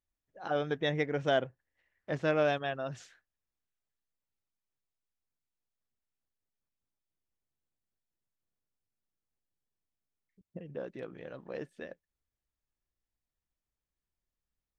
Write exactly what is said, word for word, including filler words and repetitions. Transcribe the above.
a dónde tienes que cruzar. Eso es lo de menos. Ay, no, Dios mío, no puede ser.